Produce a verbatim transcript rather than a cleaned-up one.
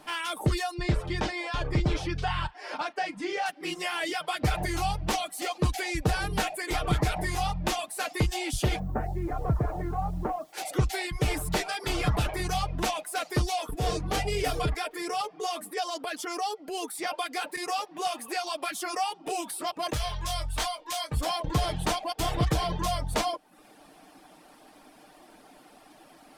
А охуенные скины, а ты нищета. Отойди от меня, я богатый Роблокс. Ёбнутый донатор, я богатый Роблокс. А ты нищий, я богатый Роблокс. С крутыми скинами, я богатый Роблокс. А ты лох, волдмани, я богатый Роблокс. Сделал большой Роблокс, я богатый Роблокс. Сделал большой Роблокс. Роблокс, Роблокс, Роблокс, Роблокс, Роблокс.